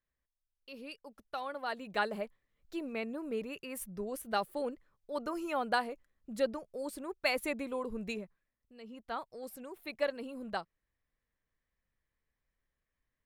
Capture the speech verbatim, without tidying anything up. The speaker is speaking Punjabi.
ਇਹ ਉਕਤਾਉਣ ਵਾਲੀ ਗੱਲ ਹੈ ਕੀ ਮੈਨੂੰ ਮੇਰੇ ਇਸ ਦੋਸਤ ਦਾ ਫੋਨ ਉਦੋਂ ਹੀ ਆਉਂਦਾ ਹੈ ਜਦੋਂ ਉਸ ਨੂੰ ਪੈਸੇ ਦੀ ਲੋੜ ਹੁੰਦੀ ਹੈ, ਨਹੀਂ ਤਾਂ ਉਸ ਨੂੰ ਫਿਕਰ ਨਹੀਂ ਹੁੰਦਾ।